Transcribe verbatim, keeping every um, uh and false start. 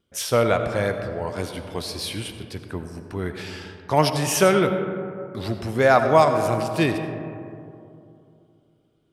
Seul après pour le reste du processus, peut-être que vous pouvez... Quand je dis seul, vous pouvez avoir des invités.